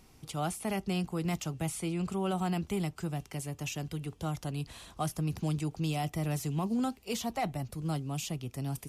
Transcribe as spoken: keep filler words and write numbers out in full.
Ha azt szeretnénk, hogy ne csak beszéljünk róla, hanem tényleg következetesen tudjuk tartani azt, amit mondjuk mi eltervezünk magunknak, és hát ebben tud nagyban segíteni azt